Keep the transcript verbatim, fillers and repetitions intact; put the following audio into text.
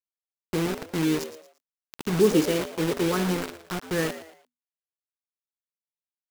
is both is at one hand upright.